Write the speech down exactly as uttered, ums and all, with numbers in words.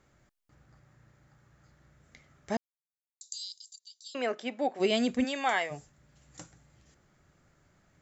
мелкие буквы я не понимаю